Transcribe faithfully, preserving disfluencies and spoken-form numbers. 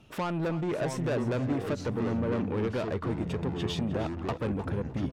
ꯐꯥꯟ ꯂꯝꯕꯤ ꯑꯁꯤꯗ ꯂꯝꯕꯤ ꯐꯠꯇꯕꯅ ꯃꯔꯝ ꯑꯣꯏꯔꯒ ꯑꯩꯈꯣꯏꯒꯤ ꯆꯠꯊꯣꯛ ꯆꯠꯁꯤꯟꯗ ꯑꯄꯟꯕ ꯈꯔ ꯄꯤ꯫